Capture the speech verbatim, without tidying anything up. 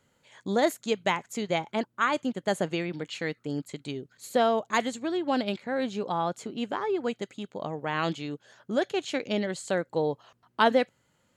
Let's get back to that. And I think that that's a very mature thing to do. So I just really want to encourage you all to evaluate the people around you. Look at your inner circle. Are there